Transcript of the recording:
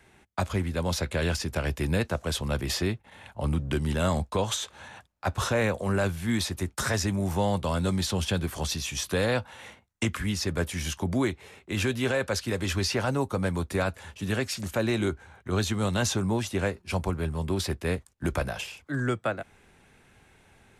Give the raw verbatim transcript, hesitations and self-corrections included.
Après, évidemment, sa carrière s'est arrêtée net après son A V C, en août deux mille un, en Corse. Après, on l'a vu, c'était très émouvant dans Un homme et son chien de Francis Huster. Et puis, il s'est battu jusqu'au bout. Et, et je dirais, parce qu'il avait joué Cyrano quand même au théâtre, je dirais que s'il fallait le, le résumer en un seul mot, je dirais Jean-Paul Belmondo, c'était le panache. Le panache.